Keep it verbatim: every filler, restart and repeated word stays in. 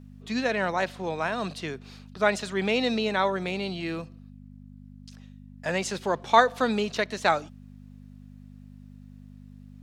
do that in our life, we'll allow him to. Because he says, remain in me and I will remain in you. And then he says, for apart from me, check this out.